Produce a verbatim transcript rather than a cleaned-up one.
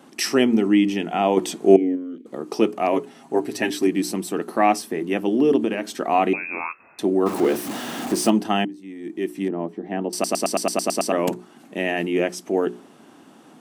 trim the region out or or clip out or potentially do some sort of crossfade. You have a little bit extra audio to work with. Because sometimes you, if you know, if your handle and you export